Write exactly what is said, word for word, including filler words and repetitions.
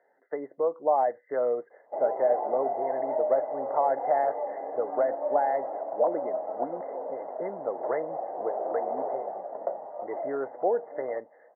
Facebook Live shows such as Low Ganity, the Wrestling Podcast, The Red Flag, Wally and Wee, and In the Ring with Lady Payne. And if you're a sports fan,